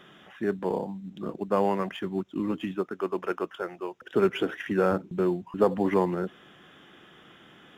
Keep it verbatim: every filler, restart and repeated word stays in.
bo udało nam się wrócić do tego dobrego trendu, który przez chwilę był zaburzony.